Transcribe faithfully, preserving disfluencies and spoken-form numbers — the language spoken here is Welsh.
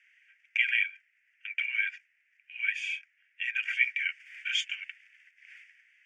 Gillian, yn doedd, oes, un o'ch ffrindiau, ystod.